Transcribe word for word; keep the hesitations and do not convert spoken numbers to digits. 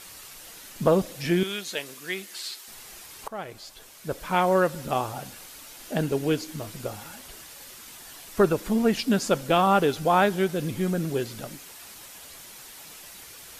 both Jews and Greeks, Christ, the power of God and the wisdom of God. For the foolishness of God is wiser than human wisdom,